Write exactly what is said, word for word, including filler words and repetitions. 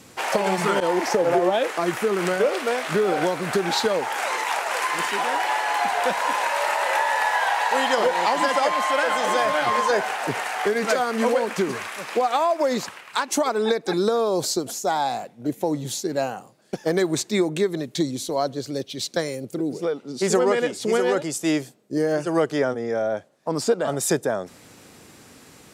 Tom, man, what's up, all right? How you feeling, man? Good, man. Good. Right. Welcome to the show. You see that? What are you doing? I'm gonna sit down. Anytime you want to. Well, I always, I try to let the love subside before you sit down. And they were still giving it to you, so I just let you stand through it. Let, He's a rookie. It, He's a rookie, Steve. Yeah. He's a rookie on the uh, on the sit down. On the sit down.